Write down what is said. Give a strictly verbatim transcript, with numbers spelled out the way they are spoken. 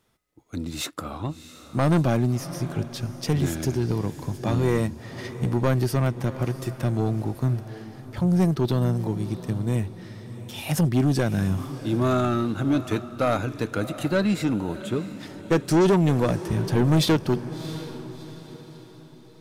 웬일이실까? 많은 바이올리니스트들이 그렇죠. 첼리스트들도 네. 그렇고 바흐의 음. 이 무반주 소나타 파르티타 모음곡은 평생 도전하는 곡이기 때문에 계속 미루잖아요. 이만하면 됐다 할 때까지 기다리시는 거겠죠? 그러니까 두 종류인 것 같아요. 젊은 시절 도,